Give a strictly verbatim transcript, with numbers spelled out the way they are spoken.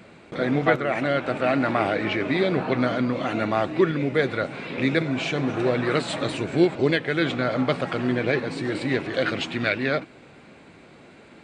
المبادرة احنا تفاعلنا معها ايجابيا وقلنا انه احنا مع كل مبادرة للم الشمل ولرص الصفوف. هناك لجنة انبثقت من الهيئة السياسية في اخر اجتماع لها